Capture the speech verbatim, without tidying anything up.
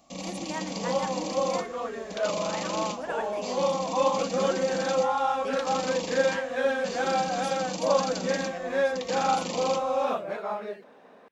Because we haven't had that movie yet, I don't know, what are they going to do? They go to